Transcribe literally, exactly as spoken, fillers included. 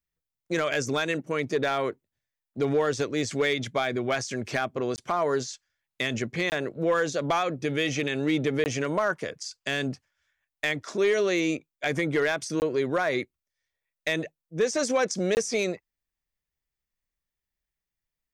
you know, as Lenin pointed out, the wars at least waged by the Western capitalist powers and Japan, wars about division and redivision of markets. And, and clearly, I think you're absolutely right. And this is what's missing